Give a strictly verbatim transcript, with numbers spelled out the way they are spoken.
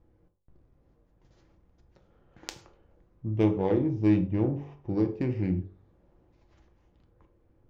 Давай зайдем в платежи.